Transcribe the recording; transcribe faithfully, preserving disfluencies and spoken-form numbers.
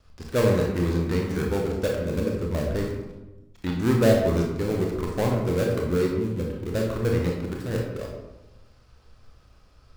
Discovering that he was in danger of overstepping the limits of my patience, he drew back with a skill which performed the retrograde movement without permitting it to betray itself.